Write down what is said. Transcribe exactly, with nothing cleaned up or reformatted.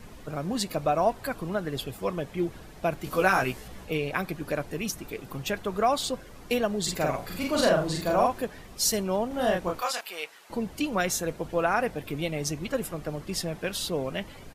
La musica barocca, con una delle sue forme più particolari e anche più caratteristiche, il concerto grosso e la musica rock. Che cos'è la musica rock se non qualcosa che continua a essere popolare perché viene eseguita di fronte a moltissime persone